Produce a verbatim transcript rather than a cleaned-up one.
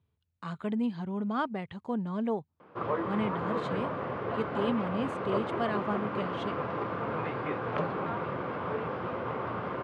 આગળની હરોળમાં બેઠકો ન લો. મને ડર છે કે તે મને સ્ટેજ પર આવવાનું કહેશે.